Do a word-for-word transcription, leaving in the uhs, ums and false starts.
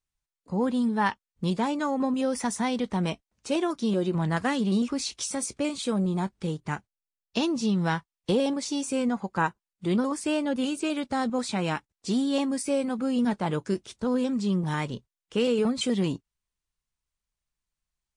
後輪は荷台の重みを支えるため、チェロキーよりも長いリーフ式サスペンションになっていた。エンジンは エーエムシー 製のほか、ルノー製のディーゼルターボ車や ジーエム 製の ブイ 型ろく気筒エンジンがあり、計よん種類。